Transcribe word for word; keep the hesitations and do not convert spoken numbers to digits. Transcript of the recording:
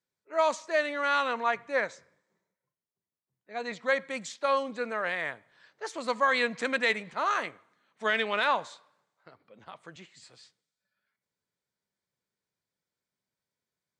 They're all standing around him like this. They got these great big stones in their hand. This was a very intimidating time for anyone else, but not for Jesus.